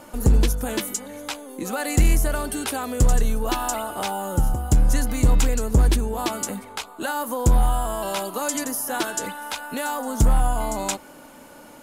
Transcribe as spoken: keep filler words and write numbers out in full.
It was painful. He's what he is, so don't you tell me what he was. Just be open with what you want. Eh. Love or war, go you decide. Eh. Knew I was wrong.